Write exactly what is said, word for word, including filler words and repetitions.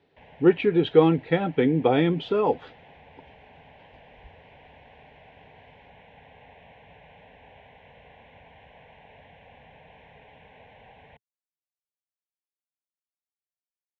Richard has gone camping by himself.